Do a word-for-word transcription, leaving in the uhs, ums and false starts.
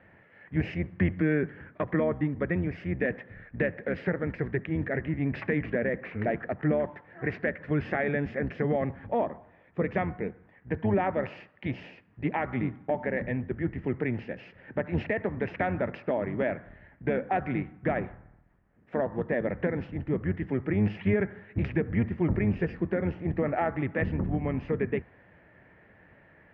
You see people applauding, but then you see that, that uh, servants of the king are giving stage direction, like applaud, respectful silence, and so on. Or, for example, the two lovers kiss, the ugly ogre and the beautiful princess. But instead of the standard story where the ugly guy, frog, whatever, turns into a beautiful prince, here is the beautiful princess who turns into an ugly peasant woman so that they